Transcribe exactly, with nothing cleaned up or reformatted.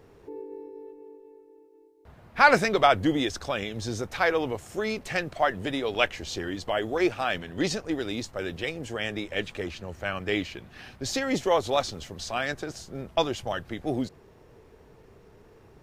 How to Think About Dubious Claims is the title of a free ten-part video lecture series by Ray Hyman, recently released by the James Randi Educational Foundation. The series draws lessons from scientists and other smart people whose